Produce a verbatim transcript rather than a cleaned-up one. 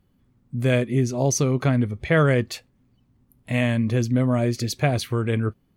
that is also kind of a parrot and has memorized his password and